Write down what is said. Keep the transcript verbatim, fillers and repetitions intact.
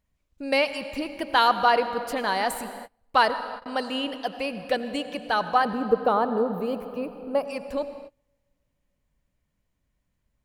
ਮੈਂ ਇੱਥੇ ਕਿਤਾਬ ਬਾਰੇ ਪੁੱਛਣ ਆਇਆ ਸੀ ਪਰ ਮਲੀਨ ਅਤੇ ਗੰਦੀ ਕਿਤਾਬਾਂ ਦੀ ਦੁਕਾਨ ਨੂੰ ਵੇਖ ਕੇ ਮੈਂ ਇੱਥੋਂ